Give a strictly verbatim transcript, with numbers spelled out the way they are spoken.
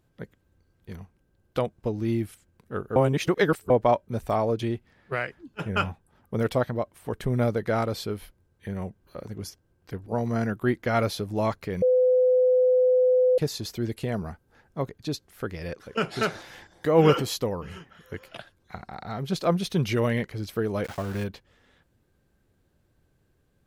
like, you know, don't believe or, or and you should know about mythology. Right. You know, when they're talking about Fortuna, the goddess of, you know, I think it was the Roman or Greek goddess of luck, and kisses through the camera. Okay, just forget it. Like, just go with the story. Like, I, I'm just, I'm just enjoying it because it's very lighthearted.